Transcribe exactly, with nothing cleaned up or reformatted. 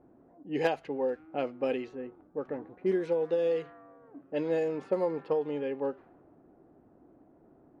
you have to work. I have buddies, they work on computers all day, and then some of them told me they work